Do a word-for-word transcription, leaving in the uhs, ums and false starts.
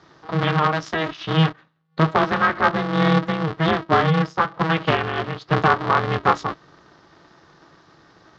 comendo a hora certinha. Tô fazendo academia e tem tempo, aí sabe como é que é, né? A gente tenta arrumar alimentação.